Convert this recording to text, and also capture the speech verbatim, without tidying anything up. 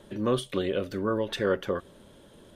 mostly of the rural territory.